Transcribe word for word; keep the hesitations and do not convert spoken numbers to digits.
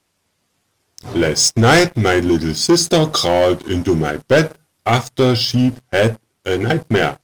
Last night my little sister crawled into my bed after she'd had a nightmare.